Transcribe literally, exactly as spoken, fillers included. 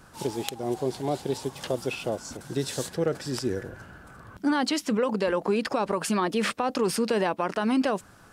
treizeci de ani consumat, trei sute patruzeci și șase. Deci factura pe zero. În acest bloc de locuit cu aproximativ patru sute de apartamente au